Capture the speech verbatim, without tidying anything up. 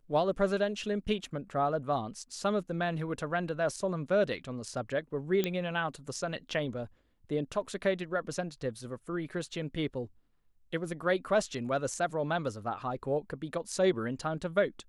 While the presidential impeachment trial advanced, some of the men who were to render their solemn verdict on the subject were reeling in and out of the Senate chamber, the intoxicated representatives of a free Christian people. It was a great question whether several members of that High Court could be got sober in time to vote.